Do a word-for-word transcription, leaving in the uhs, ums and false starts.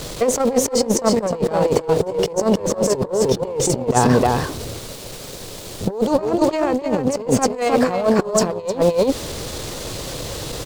서비스 신청평가 개선되었음을 기대했습니다. 모두가 함께하는 제삼 회 강원 장애인